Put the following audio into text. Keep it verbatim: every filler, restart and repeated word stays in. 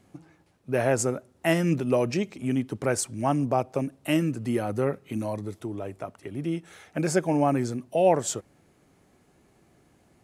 that has an AND logic. You need to press one button and the other in order to light up the L E D. And the second one is an OR circuit.